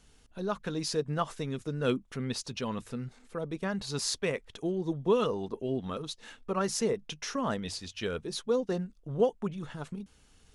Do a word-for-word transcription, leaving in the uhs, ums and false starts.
I luckily said nothing of the note from Mister Jonathan, for I began to suspect all the world almost, but I said to try Missus Jervis, "Well then, what would you have me